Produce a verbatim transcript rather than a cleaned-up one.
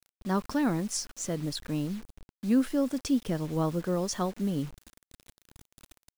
"Now, Clarence," said Miss Green, "you fill the tea kettle while the girls help me."